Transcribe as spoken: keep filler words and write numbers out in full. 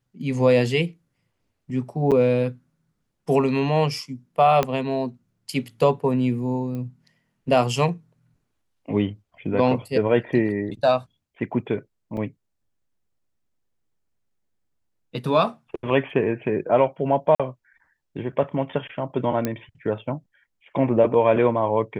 y voyager. Du coup, euh, pour le moment, je suis pas vraiment tip top au niveau d'argent. Oui, je suis d'accord. Donc, euh, C'est vrai que peut-être c'est plus tard. c'est coûteux. Oui. Et toi? C'est vrai que c'est c'est. Alors pour ma part, je vais pas te mentir, je suis un peu dans la même situation. Je compte d'abord aller au Maroc